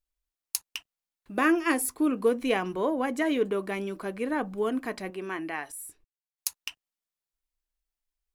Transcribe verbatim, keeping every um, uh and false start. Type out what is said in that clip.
Bang' a skul godhiambo, wajayudo ga nyuka gi rabuon kata gi mandas.